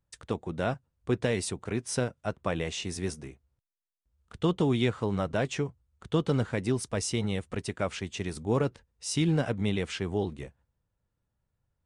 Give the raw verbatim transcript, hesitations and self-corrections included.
кто куда, пытаясь укрыться от палящей звезды. Кто-то уехал на дачу, кто-то находил спасение в протекавшей через город сильно обмелевшей Волге.